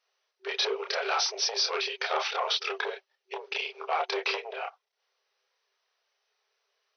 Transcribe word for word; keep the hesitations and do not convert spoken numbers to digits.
Bitte unterlassen Sie solche Kraftausdrücke in Gegenwart der Kinder.